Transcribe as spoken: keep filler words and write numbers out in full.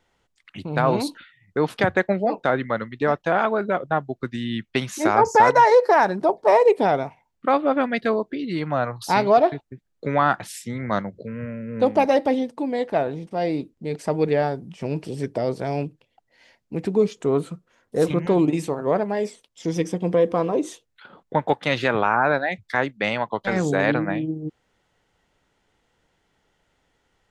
e tal. Uhum. Eu fiquei até com vontade, mano. Me deu até água na na boca de pensar, Então pede sabe? aí, cara. Então pede, cara. Provavelmente eu vou pedir, mano. Sim, com Agora, certeza. Com a, sim, mano, então com. pede aí pra gente comer, cara. A gente vai meio que saborear juntos e tal. É um muito gostoso. É que eu tô Sim, liso agora, mas se você quiser comprar aí pra nós, com a coquinha gelada, né? Cai bem, uma coca é zero, né? o